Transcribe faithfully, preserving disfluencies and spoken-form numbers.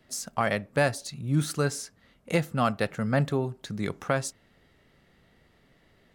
are at best useless, if not detrimental, to the oppressed.